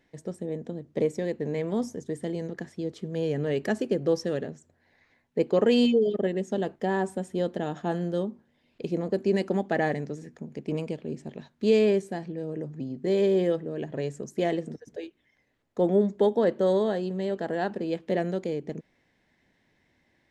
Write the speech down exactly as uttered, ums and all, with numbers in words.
estos eventos de precio que tenemos, estoy saliendo casi ocho y media, nueve, casi que doce horas. De corrido, regreso a la casa, sigo trabajando, es que nunca tiene cómo parar, entonces como que tienen que revisar las piezas, luego los videos, luego las redes sociales, entonces estoy con un poco de todo ahí medio cargada, pero ya esperando que termine.